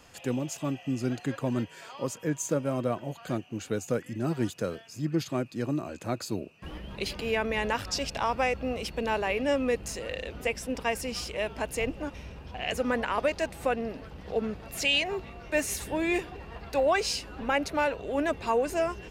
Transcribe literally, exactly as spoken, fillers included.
Demonstranten sind gekommen. Aus Elsterwerda auch Krankenschwester Ina Richter. Sie beschreibt ihren Alltag so. Ich gehe ja mehr Nachtschicht arbeiten. Ich bin alleine mit sechsunddreißig Patienten. Also man arbeitet von um zehn bis früh durch, manchmal ohne Pause.